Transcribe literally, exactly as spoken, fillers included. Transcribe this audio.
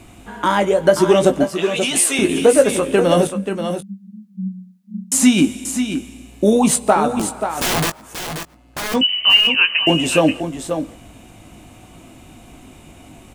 área da segurança pública. E se, terminando, terminando, se, se o Estado, o Estado condição, condição